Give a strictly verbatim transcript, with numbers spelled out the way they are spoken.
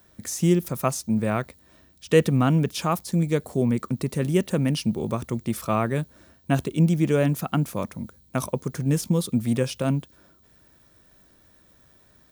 Exil verfassten Werk stellte Mann mit scharfzüngiger Komik und detaillierter Menschenbeobachtung die Frage nach der individuellen Verantwortung, nach Opportunismus und Widerstand